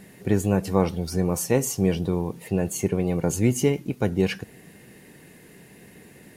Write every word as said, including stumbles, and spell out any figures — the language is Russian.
признать важную взаимосвязь между финансированием развития и поддержкой.